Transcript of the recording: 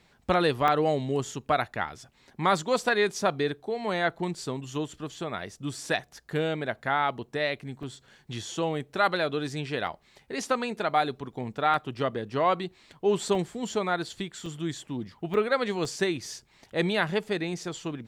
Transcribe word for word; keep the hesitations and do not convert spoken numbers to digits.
para levar o almoço para casa. Mas gostaria de saber como é a condição dos outros profissionais, do set, câmera, cabo, técnicos de som e trabalhadores em geral. Eles também trabalham por contrato, job a job, ou são funcionários fixos do estúdio? O programa de vocês é minha referência sobre